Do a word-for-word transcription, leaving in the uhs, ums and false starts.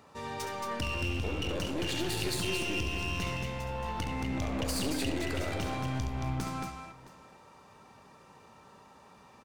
Он по внешности сущный, а по сути никак.